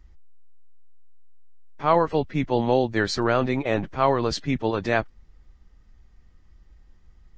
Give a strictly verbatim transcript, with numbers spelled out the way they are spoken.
Powerful people mold their surrounding and powerless people adapt.